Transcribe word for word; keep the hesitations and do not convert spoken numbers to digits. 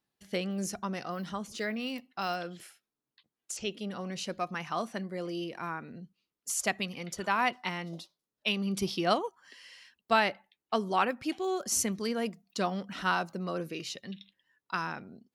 things on my own health journey of taking ownership of my health and really um, stepping into that and aiming to heal. But a lot of people simply like don't have the motivation. Um,